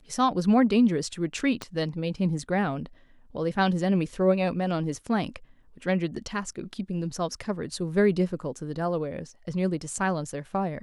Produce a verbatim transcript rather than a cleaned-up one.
He saw it was more dangerous to retreat than to maintain his ground, while he found his enemy throwing out men on his flank, which rendered the task of keeping themselves covered so very difficult to the Delawares as nearly to silence their fire.